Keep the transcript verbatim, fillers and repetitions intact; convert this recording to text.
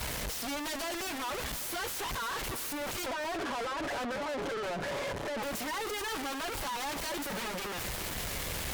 श्रीनगर में हम स्वच्छ आ सूचीदायक हवा अनुभव किए तो बुझाई जेना हमर कायाकल्प भ गेल।